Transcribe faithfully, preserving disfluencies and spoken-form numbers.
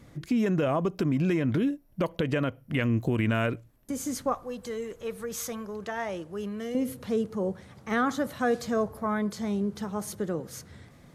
எந்த ஆபத்தும் இல்லை என்று டாக்டர் ஜனட் யங் கூறினார். This is what we do every single day. We move people out of hotel quarantine to hospitals.